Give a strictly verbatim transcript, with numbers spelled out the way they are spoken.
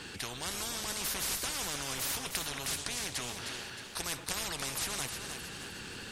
ma non manifestavano il frutto dello Spirito, come Paolo menziona